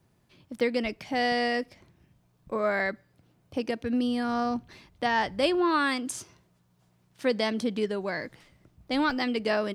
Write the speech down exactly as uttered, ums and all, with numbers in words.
if they're going to cook or pick up a meal, that they want for them to do the work. They want them to go and